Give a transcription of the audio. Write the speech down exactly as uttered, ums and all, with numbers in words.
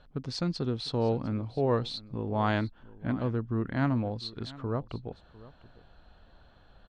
but the sensitive soul in the horse, the lion, and other brute animals is corruptible.